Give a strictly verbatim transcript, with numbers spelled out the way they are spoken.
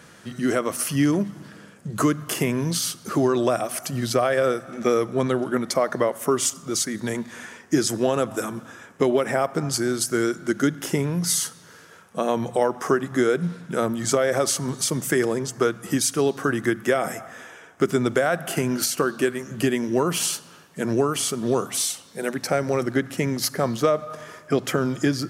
You have a few good kings who are left. Uzziah, the one that we're going to talk about first this evening, is one of them. But what happens is the, the good kings um, are pretty good. Um, Uzziah has some, some failings, but he's still a pretty good guy. But then the bad kings start getting, getting worse and worse and worse. And every time one of the good kings comes up, he'll turn